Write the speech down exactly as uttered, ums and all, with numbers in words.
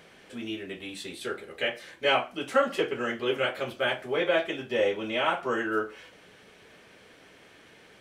we need in a D C circuit, okay? Now, the term tip in ring, believe it or not, comes back to way back in the day when the operator